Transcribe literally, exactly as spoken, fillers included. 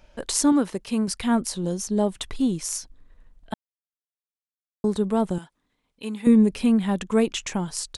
But some of the king's counsellors loved peace. An older brother, in whom the king had great trust,